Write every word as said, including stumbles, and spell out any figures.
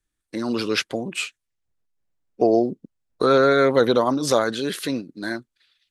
em um dos dois pontos, ou é, vai virar uma amizade, enfim, né?